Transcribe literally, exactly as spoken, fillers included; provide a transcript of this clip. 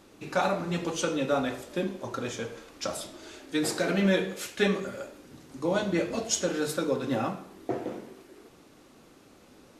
I karm niepotrzebnie danych w tym okresie czasu. Więc karmimy w tym gołębie od czterdziestego dnia